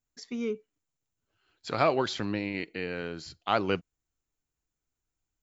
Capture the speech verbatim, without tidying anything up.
for you? So how it works for me is I live